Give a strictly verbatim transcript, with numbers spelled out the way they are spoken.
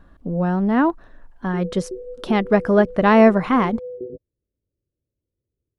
Well now, I just can't recollect that I ever had.